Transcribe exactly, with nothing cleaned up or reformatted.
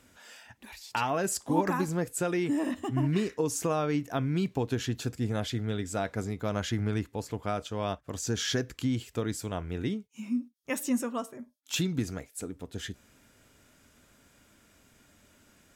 Ale skôr by sme chceli my osláviť a my potešiť všetkých našich milých zákazníkov a našich milých poslucháčov a proste všetkých, ktorí sú nám milí. Ja s tým súhlasím. Čím by sme chceli potešiť?